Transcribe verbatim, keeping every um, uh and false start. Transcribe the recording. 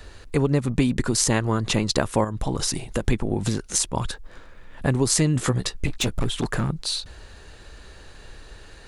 It will never be because San Juan changed our foreign policy that people will visit the spot, and will send from it picture postal cards.